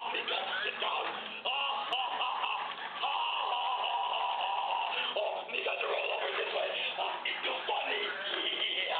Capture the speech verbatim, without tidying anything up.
Oh, you guys are all over this way. Uh, it's too funny. Yeah.